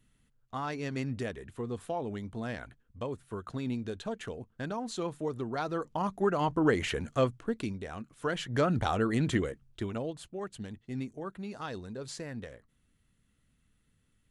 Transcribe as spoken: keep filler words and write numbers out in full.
I am indebted for the following plan, both for cleaning the touch hole and also for the rather awkward operation of pricking down fresh gunpowder into it, to an old sportsman in the Orkney island of Sanday.